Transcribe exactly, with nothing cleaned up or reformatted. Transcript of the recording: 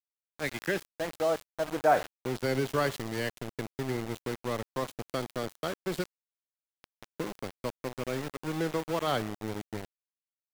Thank you, Chris. Thanks, guys. Have a good day. As that is racing, the action continuing this week right across the Sunshine State. Visit. But remember, what are you really doing?